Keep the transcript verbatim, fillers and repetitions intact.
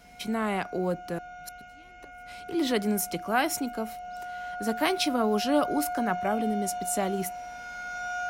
начиная от студентов или же одиннадцатиклассников, заканчивая уже узконаправленными специалистами.